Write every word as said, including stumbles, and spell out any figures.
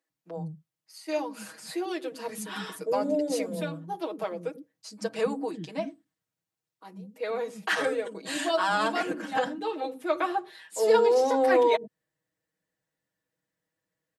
뭐 음. 수영 수영을 좀 잘했으면 좋겠어. 나 지금 수영 하나도 못하거든. 진짜 배우고 있긴 해? 아니 배워야지. 배우려고. 이번 아, 이번 연도 목표가 수영을 시작하기야.